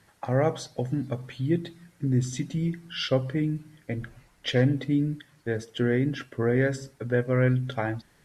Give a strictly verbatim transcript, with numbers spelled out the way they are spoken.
Arabs often appeared in the city shopping and chanting their strange prayers several times.